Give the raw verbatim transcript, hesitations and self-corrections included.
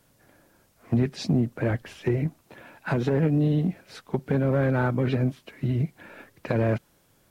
vnitřní praxi a řeholní skupinové náboženství, které